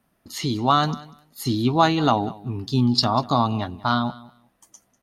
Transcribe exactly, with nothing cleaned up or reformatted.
荃灣紫葳路唔見左個銀包